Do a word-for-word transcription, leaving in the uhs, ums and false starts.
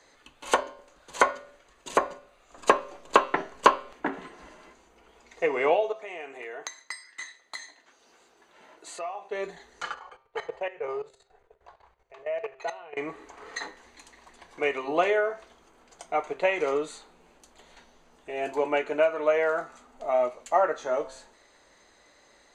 Okay, we oiled the pan here, salted the potatoes, and added thyme. Made a layer of potatoes, and we'll make another layer of artichokes.